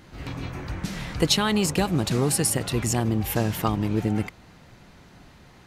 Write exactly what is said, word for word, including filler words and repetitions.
The Chinese government are also set to examine fur farming within the